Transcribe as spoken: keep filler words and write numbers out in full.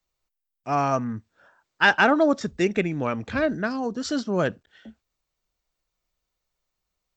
Um, I I don't know what to think anymore. I'm kind now this is what